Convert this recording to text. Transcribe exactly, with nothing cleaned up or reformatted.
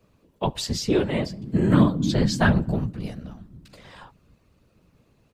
obsesiones no se están cumpliendo.